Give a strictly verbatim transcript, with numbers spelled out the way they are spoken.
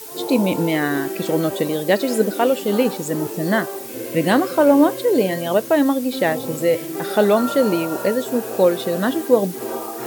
חשתי מהכישרונות שלי, הרגשתי שזה בכלל לא שלי, שזה מתנה. וגם החלומות שלי, אני הרבה פעמים מרגישה שזה, החלום שלי הוא איזשהו קול של משהו שהוא הרבה